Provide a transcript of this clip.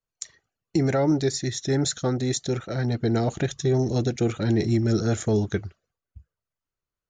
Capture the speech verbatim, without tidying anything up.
Im Rahmen des Systems kann dies durch eine Benachrichtigung oder durch eine E-Mail erfolgen.